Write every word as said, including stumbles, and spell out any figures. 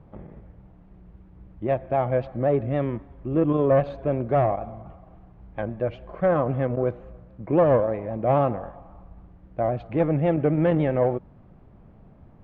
Yet thou hast made him little less than God, and dost crown him with glory and honor. Thou hast given him dominion over